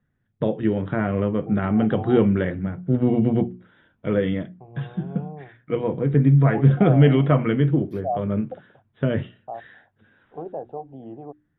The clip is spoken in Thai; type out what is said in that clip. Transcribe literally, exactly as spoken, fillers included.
โต๊ะอยู่ข้างๆแล้วแบบน้ำมันกระเพื่อมแรงมากปุ๊บปุ๊บปุ๊บปุ๊บอะไรเงี้ย อ๋อ แล้วบอกเฮ้ยเป็นดินไหว โอ้ยแต่ ไม่รู้ทำอะไรไม่ถูกเลยครับตอนนั้น ใช่ ครับเฮ้ยแต่โชคดีที่คุณ